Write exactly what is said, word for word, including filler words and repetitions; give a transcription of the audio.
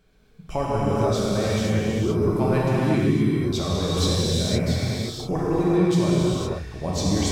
Partnering with us at Management will provide to you, it's our way of saying thanks, quarterly newsletter, once a year